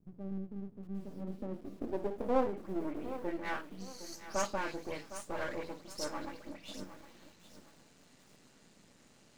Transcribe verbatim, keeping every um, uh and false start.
The disability community can have self-advocates that are able to serve on that commission.